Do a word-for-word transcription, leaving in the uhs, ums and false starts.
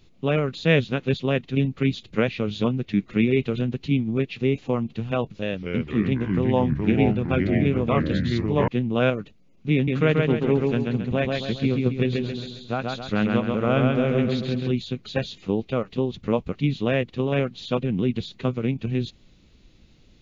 Laird says that this led to increased pressures on the two creators and the team which they formed to help them, including a prolonged period about a year of artists blocking Laird. The incredible growth and complexity of the business that sprang up around their instantly successful Turtles properties led to Laird suddenly discovering to his